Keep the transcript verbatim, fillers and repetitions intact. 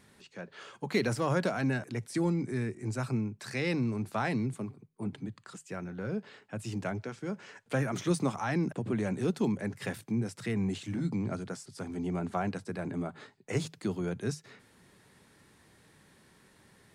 Okay, das war heute eine Lektion äh, in Sachen Tränen und Weinen von und mit Christiane Löll. Herzlichen Dank dafür. Vielleicht am Schluss noch einen populären Irrtum entkräften, dass Tränen nicht lügen. Also dass sozusagen, wenn jemand weint, dass der dann immer echt gerührt ist.